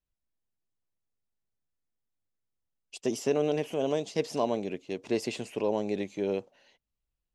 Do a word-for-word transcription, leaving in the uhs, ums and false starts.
İşte istenen oyunların hepsini oynaman için hepsini alman gerekiyor. PlayStation Store alman gerekiyor.